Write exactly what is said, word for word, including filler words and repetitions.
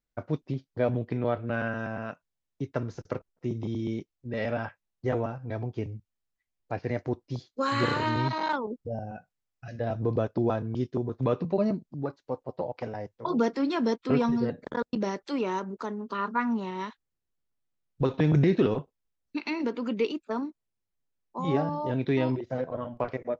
putih, nggak mungkin warna hitam seperti di daerah Jawa, nggak mungkin. Pasirnya putih, jernih, Wow. ada ada bebatuan gitu, batu-batu pokoknya buat spot foto oke lah itu. Oh, batunya batu Terus yang juga literally batu ya, bukan karang ya. batu yang gede itu loh, Mm-mm, batu gede hitam. iya, yang itu yang Oh, bisa orang pakai buat